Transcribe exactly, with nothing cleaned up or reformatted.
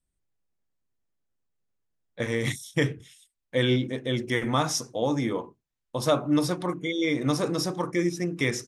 Eh, el, el que más odio. O sea, no sé por qué, no sé, no sé por qué dicen que